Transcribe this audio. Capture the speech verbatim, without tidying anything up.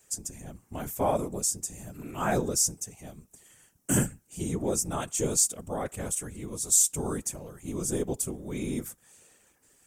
listened to him. My father listened to him, and I listened to him. He was not just a broadcaster, he was a storyteller. He was able to weave